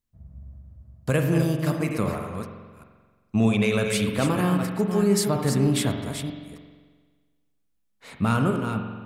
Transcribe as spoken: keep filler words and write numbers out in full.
První kapitola. Můj nejlepší kamarád kupuje svatební šaty. Má nová